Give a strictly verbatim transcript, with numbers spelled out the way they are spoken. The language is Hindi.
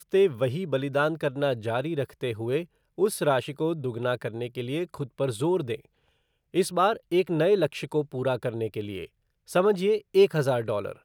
हफ़्ते वही बलिदान करना जारी रखते हुए उस राशि को दुगना करने के लिए खुद पर ज़ोर दें, इस बार एक नए लक्ष्य को पूरा करने के लिए, समझिए एक हज़ार डॉलर।